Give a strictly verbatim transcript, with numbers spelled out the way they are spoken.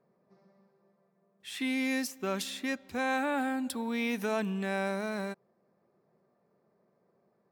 She is the ship and we the net.